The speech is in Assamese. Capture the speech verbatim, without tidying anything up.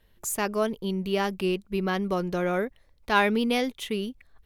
হেক্সাগন ইণ্ডিয়া গেট বিমানবন্দৰৰ টাৰ্মিনেল থ্ৰী